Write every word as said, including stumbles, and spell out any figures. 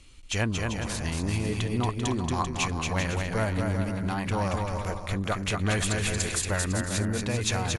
General thing, he did not do much in the way of burning the midnight oil, but conducted most of his experiments in the daytime.